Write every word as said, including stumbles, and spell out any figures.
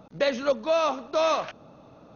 Beijo no gordo!